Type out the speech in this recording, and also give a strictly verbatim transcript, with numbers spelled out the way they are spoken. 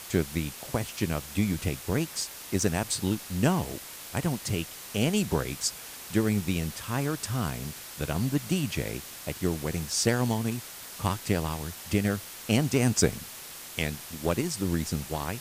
to the question of do you take breaks is an absolute no. I don't take any breaks during the entire time that I'm the D J at your wedding ceremony, cocktail hour, dinner, and dancing. And what is the reason why?